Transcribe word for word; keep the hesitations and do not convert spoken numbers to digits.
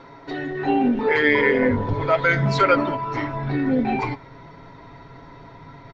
E una benedizione a tutti.